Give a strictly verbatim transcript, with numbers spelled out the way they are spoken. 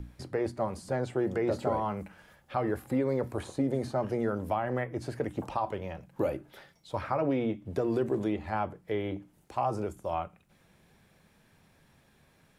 It's based on sensory, based right. on how you're feeling or perceiving something, your environment. It's just going to keep popping in. Right. So how do we deliberately have a positive thought